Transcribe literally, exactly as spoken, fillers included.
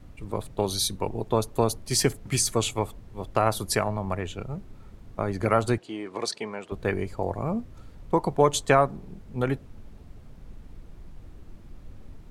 в този си бъбъл. Тоест, тоест ти се вписваш в, в тази социална мрежа, а, изграждайки връзки между тебе и хора. Толкова повече тя, нали,